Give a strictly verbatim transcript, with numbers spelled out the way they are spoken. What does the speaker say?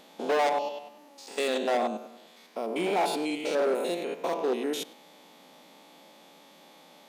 Well, and um, uh, we got to meet each other, I think, a couple of years